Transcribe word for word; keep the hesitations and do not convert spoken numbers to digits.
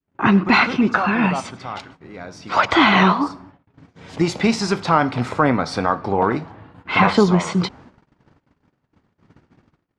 I'm back in class. What the hell? These pieces of time can frame us in our glory. I have to listen to